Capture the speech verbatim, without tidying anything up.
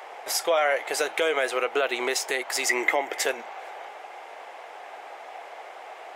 square it, because Gomez would have bloody missed it because he's incompetent.